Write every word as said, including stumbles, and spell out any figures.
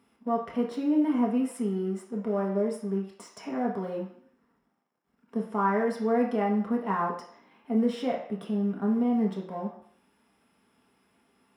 While pitching in the heavy seas, the boilers leaked terribly. The fires were again put out, and the ship became unmanageable.